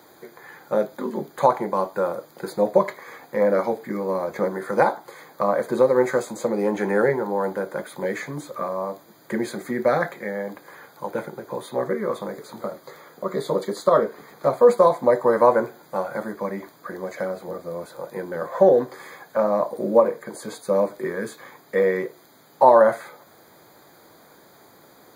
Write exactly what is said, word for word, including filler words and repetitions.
uh, talking about uh, this notebook, and I hope you'll uh, join me for that. Uh, if there's other interest in some of the engineering or more in-depth explanations, uh, give me some feedback, and I'll definitely post some more videos when I get some time. Okay, so let's get started. Uh, first off, microwave oven. Uh, everybody pretty much has one of those uh, in their home. Uh, what it consists of is a R F